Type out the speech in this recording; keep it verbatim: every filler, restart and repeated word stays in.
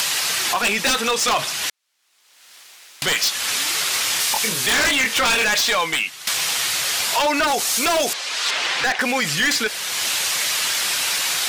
Okay, he's down to no subs. Bitch. Dare you try that shit on me? Oh no, no! That Kamui is useless.